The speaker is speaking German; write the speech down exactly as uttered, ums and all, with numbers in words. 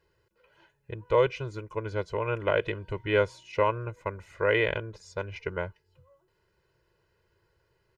In deutschen Synchronisationen leiht ihm Tobias John von Frey and seine Stimme.